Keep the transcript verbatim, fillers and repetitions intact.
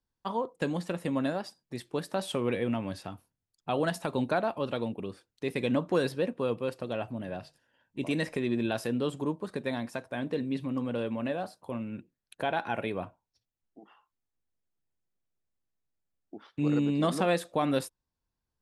El mago te muestra cien monedas dispuestas sobre una mesa. Alguna está con cara, otra con cruz. Te dice que no puedes ver, pero puedes tocar las monedas. Y Vale. tienes que dividirlas en dos grupos que tengan exactamente el mismo número de monedas con cara arriba. Uf, uf. ¿Puedes Mm, No repetirlo? sabes cuándo es.